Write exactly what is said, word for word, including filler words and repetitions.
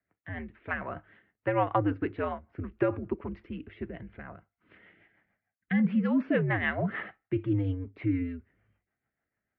and flour. There are others which are sort of double the quantity of sugar and flour. And he's also now beginning to